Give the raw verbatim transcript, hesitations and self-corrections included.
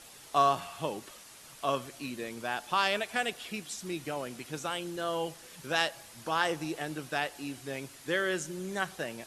a hope of eating that pie, and it kind of keeps me going because I know that by the end of that evening, there is nothing